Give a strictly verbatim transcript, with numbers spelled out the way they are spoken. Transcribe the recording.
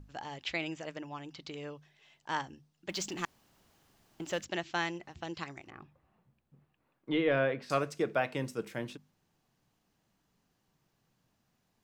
uh, trainings that I've been wanting to do, um, but just didn't have. And so it's been a fun, a fun time right now. Yeah, excited to get back into the trenches.